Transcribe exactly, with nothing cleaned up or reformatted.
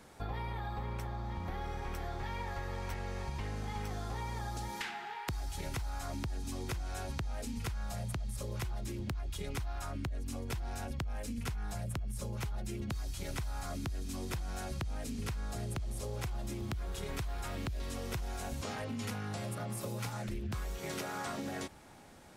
I'm so happy.